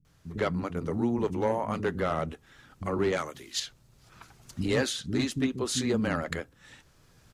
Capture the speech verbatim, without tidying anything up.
Government and the rule of law under God are realities. Yes, these people see America